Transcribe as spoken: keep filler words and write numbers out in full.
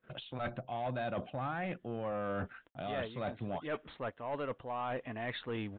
select all that apply, or uh, yeah, select can, one? Yep, select all that apply, and actually